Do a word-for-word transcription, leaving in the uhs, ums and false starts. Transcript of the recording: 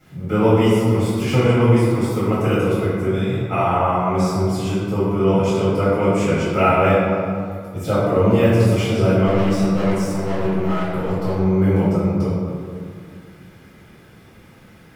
bylo víc, přišlo mi, že bylo víc prostoru na ty retrospektivy a myslím si, že to bylo ještě o to jako lepší, že právě i třeba pro mě je to strašně zajímavé, že se bavit s těma lidmi jako o tom mimo tento